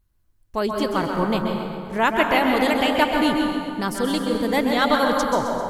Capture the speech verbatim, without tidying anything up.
பைத்தியக்கார பொண்ணே, ராக்கெட்டை முதல்ல டைட்டா புடி. நான் சொல்லி கொடுத்தத ஞாபகம் வச்சுக்கோ.